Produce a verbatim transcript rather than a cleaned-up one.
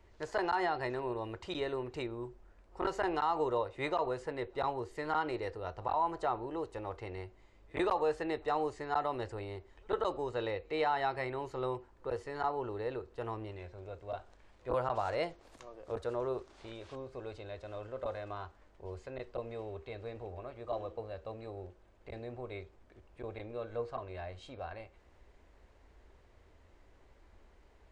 နှစ်ငါးရာခိုင်နှုန်းကိုတော့မထိရဲလို့မထိဘူးခုနှစ်ငါးကိုတော့ရွေးကောက်ပွဲစနစ်ပြောင်းဖို့စဉ်းစားနေတယ်ဆိုတာတဘာဝမကြဘူးလို့ကျွန်တော်ထင်တယ်ရွေးကောက်ပွဲစနစ်ပြောင်းဖို့စဉ်းစားတော့မယ်ဆိုရင်လွတ်တော်ကိုယ်စားလှယ်တရားရာခိုင်နှုန်းစလုံးအတွက်စဉ်းစားဖို့လိုတယ်လို့ကျွန်တော်မြင်နေဆိုပြီးတော့သူကပြောထားပါတယ်ဟိုကျွန်တော်တို့ဒီအခုဆိုလို့ရှိရင်လည်းကျွန်တော်လွတ်တော်ထဲမှာဟိုစနစ်သုံးမျိုးကိုတင်သွင်းဖို့ပေါ့နော်ရွေးကောက်ပွဲပုံစံသုံးမျိုးကိုတင်သွင်းဖို့တွေကြိုတင်ပြီးတော့လှုံ့ဆော်နေတာရှိပါတယ်